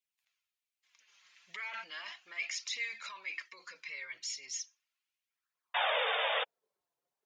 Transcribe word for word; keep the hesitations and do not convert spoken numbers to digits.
Radner makes two comic book appearances.